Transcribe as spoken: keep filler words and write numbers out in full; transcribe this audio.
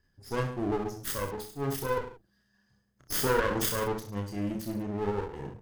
exactly what this guitar was for, so I decided to make a YouTube video and